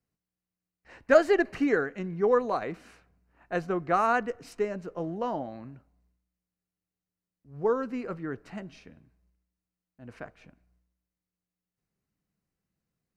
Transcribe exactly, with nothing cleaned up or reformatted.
Does it appear in your life as though God stands alone, worthy of your attention and affection?